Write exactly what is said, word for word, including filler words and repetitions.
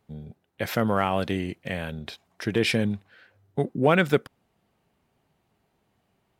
ephemerality and tradition. One of the